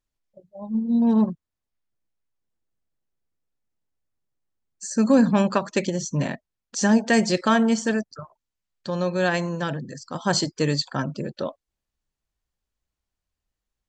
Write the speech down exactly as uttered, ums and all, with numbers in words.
おー、すごい本格的ですね。だいたい時間にすると、どのぐらいになるんですか？走ってる時間っていうと。